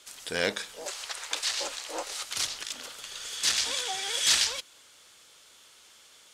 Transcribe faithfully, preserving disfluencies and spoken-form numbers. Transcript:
Так.